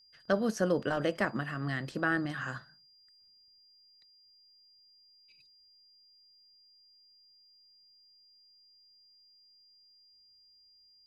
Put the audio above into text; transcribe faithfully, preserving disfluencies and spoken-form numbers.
แล้วบทสรุปเราได้กลับมาทำงานที่บ้านไหมคะ